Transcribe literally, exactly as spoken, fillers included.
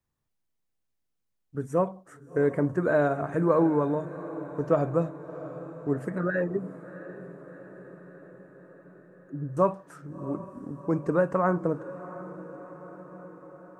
بالظبط. آه، كانت بتبقى حلوه قوي والله، كنت بحبها. والفكره بقى ايه؟ بالظبط. و- وكنت بقى طبعا انت مت-